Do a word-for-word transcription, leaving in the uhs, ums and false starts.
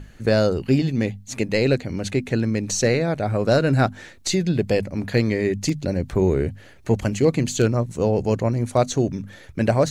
været rigeligt med skandaler, kan man måske ikke kalde det, men sager. Der har jo været den her titeldebat omkring øh, titlerne på, øh, på prins Joachims sønner, hvor, hvor dronningen fratog dem. Men der har også